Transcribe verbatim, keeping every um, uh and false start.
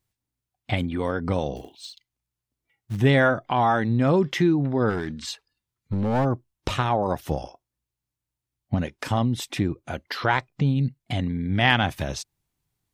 and your goals. There are no two words more powerful when it comes to attracting and manifesting